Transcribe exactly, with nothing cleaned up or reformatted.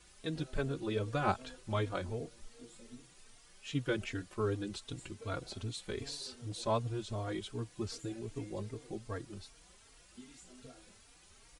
Independently of that, might I hope? She ventured for an instant to glance at his face, and saw that his eyes were glistening with a wonderful brightness.